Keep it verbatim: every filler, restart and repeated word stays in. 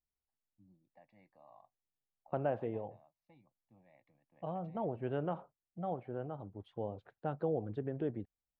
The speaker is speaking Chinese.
你的这个宽带费用。宽带的费用。对对对，是啊，这样。那我觉得那那我觉得那很不错，但跟我们这边对比